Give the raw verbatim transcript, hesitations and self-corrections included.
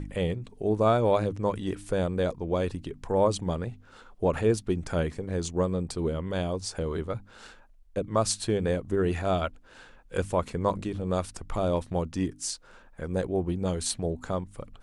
And although I have not yet found out the way to get prize money, what has been taken has run into our mouths, however. It must turn out very hard if I cannot get enough to pay off my debts, and that will be no small comfort.